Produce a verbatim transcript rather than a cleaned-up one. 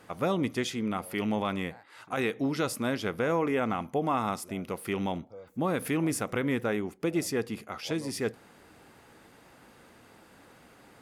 a veľmi teším na filmovanie. A je úžasné, že Veolia nám pomáha s týmto filmom. Moje filmy sa premietajú v päťdesiatich až šesťdesiatich